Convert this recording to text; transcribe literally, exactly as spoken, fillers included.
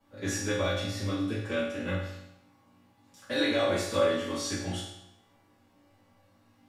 esse debate em cima do decanter, né? É legal a história de você construir